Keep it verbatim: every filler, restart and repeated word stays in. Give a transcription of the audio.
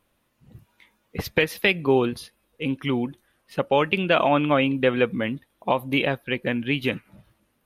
Specific goals include supporting the ongoing development of the African region.